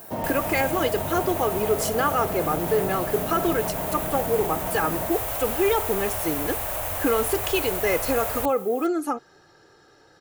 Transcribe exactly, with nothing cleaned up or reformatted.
그렇게 해서 이제 파도가 위로 지나가게 만들면 그 파도를 직접적으로 맞지 않고 좀 흘려보낼 수 있는 그런 스킬인데 제가 그걸 모르는 상황